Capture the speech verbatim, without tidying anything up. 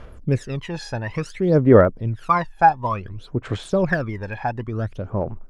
Miss Inches sent a history of Europe in five fat volumes, which were so heavy that it had to be left at home.